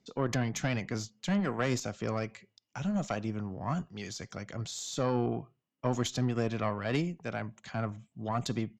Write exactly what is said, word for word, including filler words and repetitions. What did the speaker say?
or during training, because during a race, I feel like, I don't know if I'd even want music. Like I'm so overstimulated already that I kind of want to be